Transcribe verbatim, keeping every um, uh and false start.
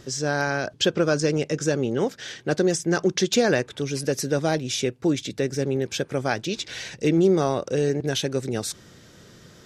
za przeprowadzenie egzaminów. Natomiast nauczyciele, którzy zdecydowali się pójść i te egzaminy przeprowadzić, mimo naszego wniosku,